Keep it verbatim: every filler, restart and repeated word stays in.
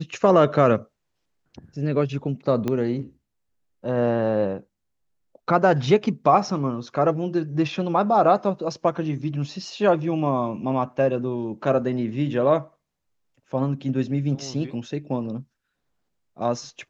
Deixa eu te falar, cara, esse negócio de computador aí, é... cada dia que passa, mano, os caras vão de- deixando mais barato as placas de vídeo. Não sei se você já viu uma, uma matéria do cara da Nvidia lá, falando que em dois mil e vinte e Não cinco, vi. não sei quando, né? As,